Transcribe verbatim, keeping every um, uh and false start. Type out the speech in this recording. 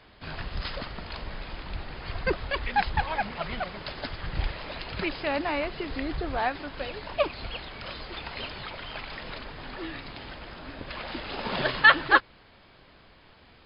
Pichando aí esse vídeo, vai pro frente.